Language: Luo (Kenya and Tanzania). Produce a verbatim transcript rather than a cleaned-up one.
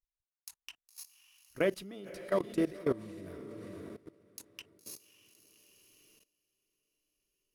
Rech mit ka oted e obila